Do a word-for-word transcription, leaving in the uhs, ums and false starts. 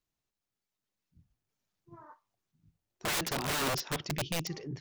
The metal wires have to be heated into